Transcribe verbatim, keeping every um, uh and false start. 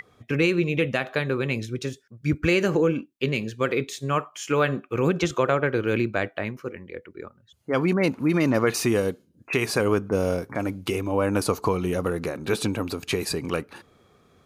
Today we needed that kind of innings, which is you play the whole innings, but it's not slow. And Rohit just got out at a really bad time for India, to be honest. Yeah, we may we may never see a chaser with the kind of game awareness of Kohli ever again, just in terms of chasing. Like